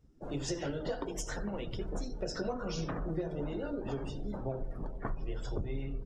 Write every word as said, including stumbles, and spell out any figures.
Et vous êtes un auteur extrêmement éclectique, parce que moi, quand j'ai ouvert Vénénum, je me suis dit, bon, je vais retrouver